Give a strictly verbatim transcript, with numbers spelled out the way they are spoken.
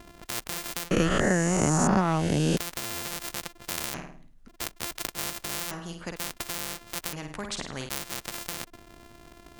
He quit, unfortunately.